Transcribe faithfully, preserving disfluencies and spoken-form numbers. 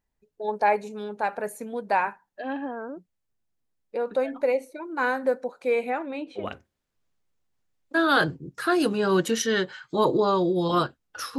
montar e desmontar para se mudar. Aham. eu tô impressionada, porque realmente 玩。那他有没有就是我我我